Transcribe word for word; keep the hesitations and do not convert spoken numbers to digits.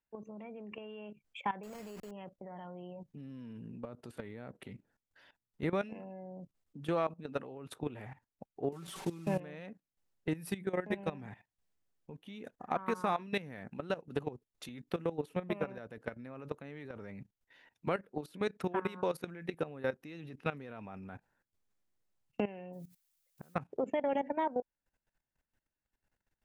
वो सो रहे हैं जिनके ये शादी ना डेटिंग ऐप के द्वारा हुई है। हम्म बात तो सही है आपकी। इवन हम्म जो आपके अंदर ओल्ड स्कूल है, ओल्ड स्कूल हम्म में इनसिक्योरिटी कम हम्म है क्योंकि आपके हाँ सामने है। मतलब देखो, चीट तो लोग उसमें भी कर हम्म जाते हैं, करने वाले तो कहीं भी कर देंगे, बट उसमें थोड़ी हाँ पॉसिबिलिटी कम हो जाती है, जितना मेरा मानना है हम्म है ना। उसमें थोड़ा सा ना वो